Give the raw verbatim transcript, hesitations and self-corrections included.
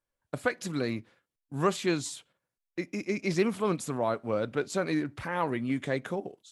effectively Russia's, is influence the right word, but certainly power in U K courts?